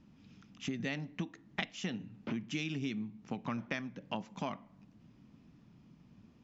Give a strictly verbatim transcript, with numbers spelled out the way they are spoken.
She then took action to jail him for contempt of court.